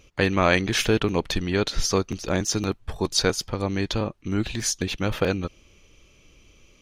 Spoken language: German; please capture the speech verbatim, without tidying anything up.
Einmal eingestellt und optimiert, sollten einzelne Prozessparameter möglichst nicht mehr verändert